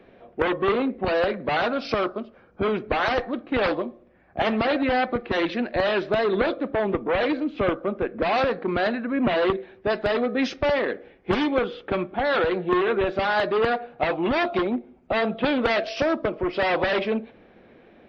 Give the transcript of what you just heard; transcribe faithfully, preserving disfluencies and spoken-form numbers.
were being plagued by the serpents, whose bite would kill them, and made the application, as they looked upon the brazen serpent that God had commanded to be made, that they would be spared. He was comparing here this idea of looking unto that serpent for salvation,